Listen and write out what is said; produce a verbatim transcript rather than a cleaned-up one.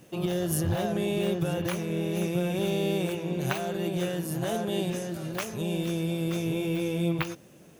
هرگز نمیبریم، هرگز نمیبریم.